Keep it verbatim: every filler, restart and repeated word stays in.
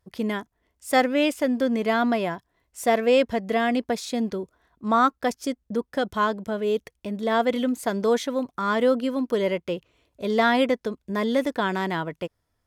ഖിന survey സന്തു നിരാമയാ survey ഭദ്രാണി പശ്യന്തു മാ കശ്ചിത് ദുഃഖ ഭാഗ് ഭവേത് എല്ലാവരിലും സന്തോഷവും ആരോഗ്യവും പുലരട്ടെ, എല്ലായിടത്തും നല്ലത് കാണാനാവട്ടെ.